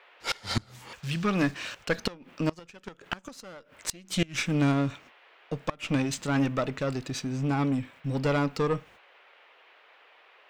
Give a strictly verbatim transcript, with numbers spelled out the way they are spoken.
Výborne. Takto na začiatok, ako sa cítiš na opačnej strane barikády? Ty si známy moderátor.